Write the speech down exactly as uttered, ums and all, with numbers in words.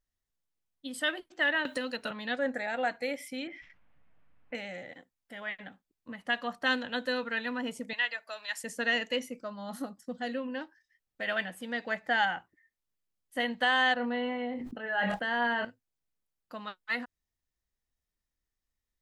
Y yo, viste, ahora tengo que terminar de entregar la tesis, eh, que bueno, me está costando, no tengo problemas disciplinarios con mi asesora de tesis como tus alumnos, pero bueno, sí me cuesta sentarme, redactar, como es